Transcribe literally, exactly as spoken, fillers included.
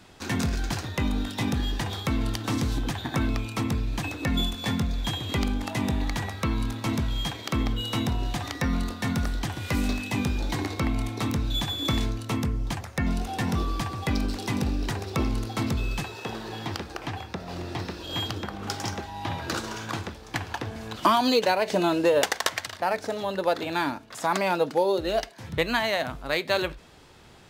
Omni direction வந்து direction வந்து பார்த்தீங்கன்னா செமையாக வந்து போகுது. என்ன ரைட்டாக லெஃப்ட்